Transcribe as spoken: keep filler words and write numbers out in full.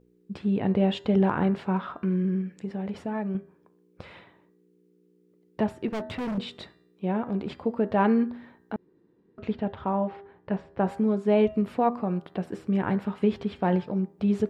die an der Stelle einfach, wie soll ich sagen, das übertüncht. Ja? Und ich gucke dann wirklich darauf, dass das nur selten vorkommt. Das ist mir einfach wichtig, weil ich um diese